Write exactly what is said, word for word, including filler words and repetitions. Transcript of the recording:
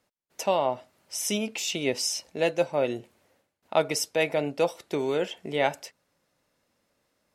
Tá, siag síos le do thoil, agus beidh an dochtúir leat